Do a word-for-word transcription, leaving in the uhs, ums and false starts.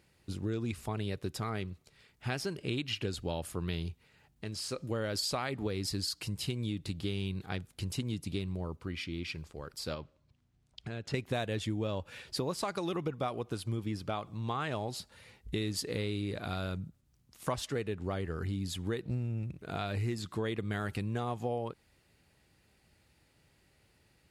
was really funny at the time, hasn't aged as well for me. And so, whereas Sideways has continued to gain, I've continued to gain more appreciation for it. So uh, take that as you will. So let's talk a little bit about what this movie is about. Miles is a uh, frustrated writer. He's written uh, his great American novel.